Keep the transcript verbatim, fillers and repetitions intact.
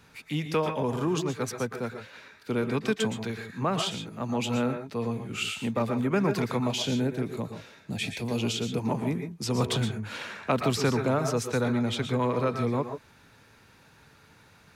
I to o różnych aspektach, które dotyczą tych maszyn, a może to już niebawem nie będą tylko maszyny, tylko nasi towarzysze domowi. Zobaczymy. Artur Seruga za sterami naszego radiologu.